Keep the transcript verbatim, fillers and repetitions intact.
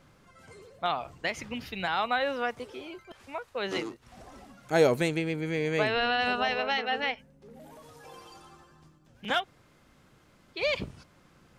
Ó, dez segundos final, nós vai ter que fazer uma coisa aí. Aí, ó, vem, vem, vem, vem, vem. Vai, vai, vai, vai, vai, vai, vai, vai. Não! Que?